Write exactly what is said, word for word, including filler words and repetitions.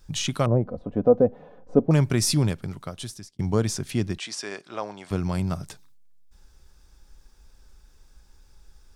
și ca noi, ca societate, să punem presiune pentru ca aceste schimbări să fie decise la un nivel mai înalt.